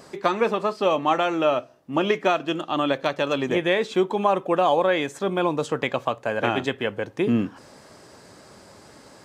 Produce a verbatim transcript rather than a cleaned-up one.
Congress versus Madal Mallikarjun ಅನ್ನೋ ಲೆಕ್ಕಾಚಾರದಲ್ಲಿ ಇದೆ. ಶಿವಕುಮಾರ್ ಕೂಡ ಅವರ ಹೆಸರ ಮೇಲೆ ಒಂದಷ್ಟು ಟೇಕ್ ಆಫ್ ಆಗ್ತಾ ಇದ್ದಾರೆ ಬಿಜೆಪಿ ಅಭ್ಯರ್ಥಿ.